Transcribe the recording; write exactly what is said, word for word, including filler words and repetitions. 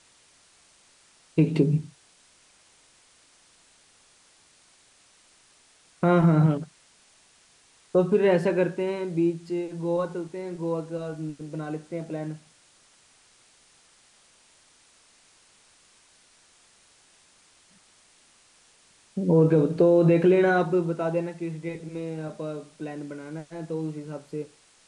ठीक ठीक। हाँ हाँ हाँ। तो फिर ऐसा करते हैं, बीच गोवा चलते हैं, गोवा का बना लेते हैं प्लान। और क्या, तो देख लेना, आप बता देना किस डेट में आप प्लान बनाना है, तो उस हिसाब से